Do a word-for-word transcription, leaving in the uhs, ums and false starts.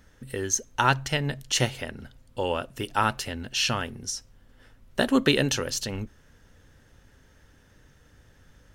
is Aten Tschechien, or the Aten Shines. That would be interesting.